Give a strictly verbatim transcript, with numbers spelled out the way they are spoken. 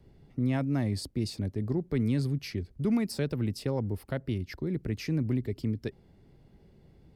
Ни одна из песен этой группы не звучит. Думается, это влетело бы в копеечку, или причины были какими-то